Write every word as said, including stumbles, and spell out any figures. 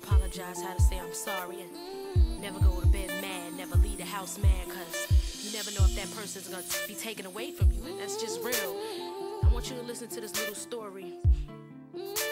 Apologize, how to say I'm sorry, and never go to bed mad, never leave the house mad, cause you never know if that person's gonna be taken away from you, and that's just real. I want you to listen to this little story.